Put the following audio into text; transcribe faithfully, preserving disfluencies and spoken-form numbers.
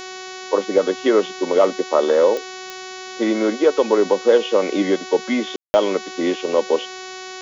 προς την κατοχύρωση του μεγάλου κεφαλαίου, στη δημιουργία των προϋποθέσεων ιδιωτικοποίησης μεγάλων επιχειρήσεων όπως